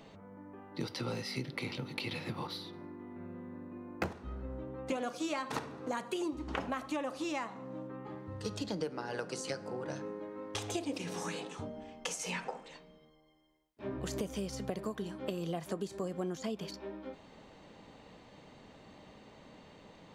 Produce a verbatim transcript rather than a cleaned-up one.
Dios te va a decir qué es lo que quieres de vos. Teología, latín, más teología. ¿Qué tiene de malo que sea cura? ¿Qué tiene de bueno que sea cura? Usted es Bergoglio, el arzobispo de Buenos Aires.